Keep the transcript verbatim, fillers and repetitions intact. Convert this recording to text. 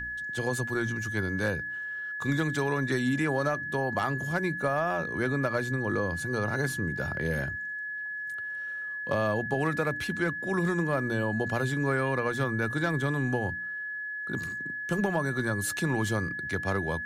적어서 보내주면 좋겠는데, 긍정적으로 이제 일이 워낙 또 많고 하니까 외근 나가시는 걸로 생각을 하겠습니다. 예. 아, 오빠 오늘따라 피부에 꿀 흐르는 것 같네요. 뭐 바르신 거요? 라고 하셨는데, 그냥 저는 뭐, 그냥 평범하게 그냥 스킨 로션 이렇게 바르고 왔고,